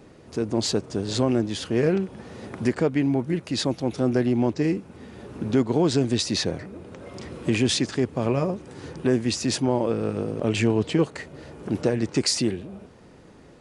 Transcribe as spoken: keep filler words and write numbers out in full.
Dans cette zone industrielle, des cabines mobiles qui sont en train d'alimenter de gros investisseurs. Et je citerai par là l'investissement euh, algéro-turc, les textiles.